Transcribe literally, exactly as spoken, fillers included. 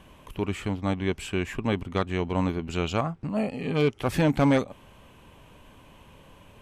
który się znajduje przy siódmej Brygadzie Obrony Wybrzeża. No i trafiłem tam jak...